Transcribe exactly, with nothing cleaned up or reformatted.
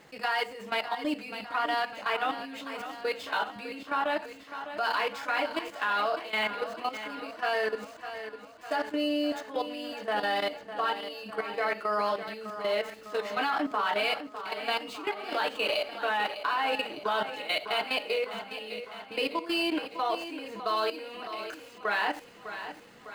you guys, is my only beauty product. I don't usually switch up beauty products, but I tried this out, and it was mostly because Stephanie told me that Body Graveyard Girl used this, so she went out and bought it, and then she didn't really like it, but I loved it, and it is the Maybelline Falsies Volume Express.